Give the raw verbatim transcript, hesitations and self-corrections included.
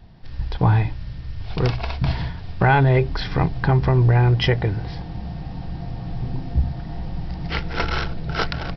That's why sort of brown eggs from come from brown chickens.